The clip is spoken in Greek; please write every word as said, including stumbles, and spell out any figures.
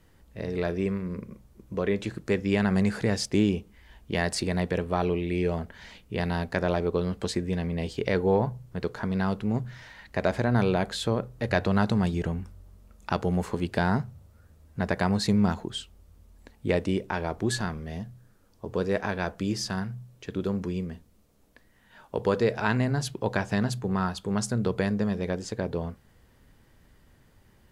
Ε, δηλαδή, μπορεί και η παιδεία να μένει χρειαστεί για, έτσι, για να υπερβάλλω λίγο, για να καταλάβει ο κόσμος πόση δύναμη να έχει. Εγώ, με το coming out μου, κατάφερα να αλλάξω εκατό άτομα γύρω μου. Από ομοφοβικά να τα κάνω συμμάχους. Γιατί αγαπούσαν με, οπότε αγαπήσαν και τούτον που είμαι. Οπότε, αν ένας, ο καθένας που μας, που είμαστε το πέντε με δέκα τοις εκατό,